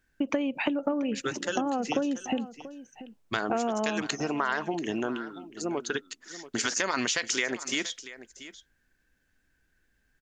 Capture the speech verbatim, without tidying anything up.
طيب حلو قوي. مش بتكلم اه كتير كويس حلو. ما مش اه بتكلم اه كتير معاهم، لان أنا زي ما قلت لك مش بتكلم عن مشاكل يعني كتير.